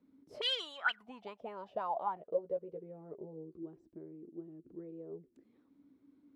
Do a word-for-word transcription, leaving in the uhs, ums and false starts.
two of the D J Kayla Show on O W W R Old Westbury Web Radio.